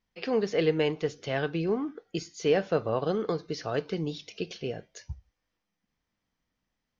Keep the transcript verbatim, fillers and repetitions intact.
Die Entdeckung des Elementes Terbium ist sehr verworren und bis heute nicht geklärt.